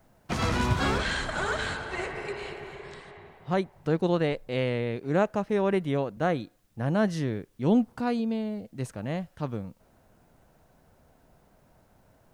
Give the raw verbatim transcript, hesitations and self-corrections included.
はい、ということで、えー、裏カフェオレディオだいななじゅうよんかいめですかね、多分